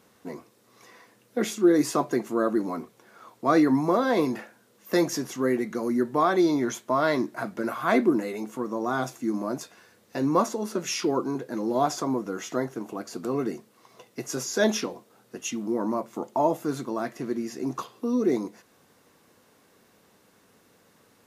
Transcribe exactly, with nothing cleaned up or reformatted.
There's really something for everyone. While your mind thinks it's ready to go, your body and your spine have been hibernating for the last few months, and muscles have shortened and lost some of their strength and flexibility. It's essential that you warm up for all physical activities, including